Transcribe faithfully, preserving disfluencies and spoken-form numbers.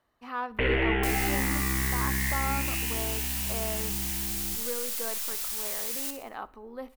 We have the Awaken Bath Bomb, which is really good for clarity and uplifting